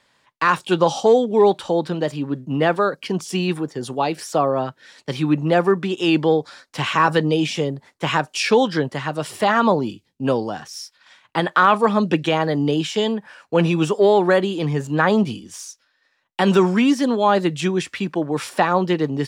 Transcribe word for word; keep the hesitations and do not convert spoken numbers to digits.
After the whole world told him that he would never conceive with his wife Sarah, that he would never be able to have a nation, to have children, to have a family, no less. And Avraham began a nation when he was already in his nineties. And the reason why the Jewish people were founded in this